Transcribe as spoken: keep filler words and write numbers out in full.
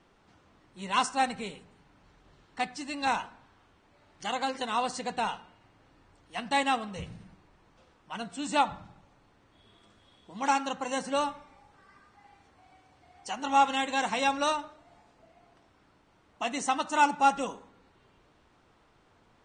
ఈ రాష్ట్రానికి ఖచ్చితంగా జరగాల్సిన ఆవశ్యకత ఎంతైనా ఉంది. మనం చూసాం, ఉమ్మడి ఆంధ్రప్రదేశ్లో చంద్రబాబు నాయుడు గారి హయాంలో పది సంవత్సరాల పాటు